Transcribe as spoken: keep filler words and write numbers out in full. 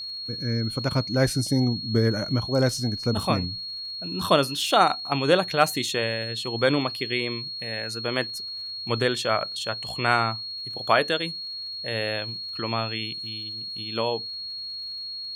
מפתחת לייסנסינג, מאחורי לייסנסינג אצלה בפנים. נכון, אז אני חושב שהמודל הקלאסי שרובנו מכירים, זה באמת מודל שהתוכנה היא פרופרייטרי, כלומר היא לא